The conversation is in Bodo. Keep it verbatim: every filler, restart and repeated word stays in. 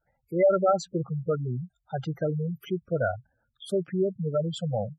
एयारबास बिरखंफोरनि आथिखालनि फ्लीटफोरा सभियेट मुगानि समाव